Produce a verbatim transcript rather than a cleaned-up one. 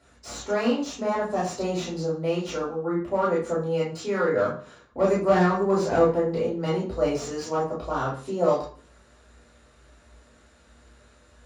Strange manifestations of nature were reported from the interior, where the ground was opened in many places like a plowed field.